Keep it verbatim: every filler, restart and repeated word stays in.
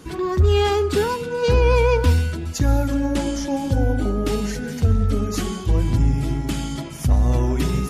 我念着你。假如说我不是真的喜欢你，早已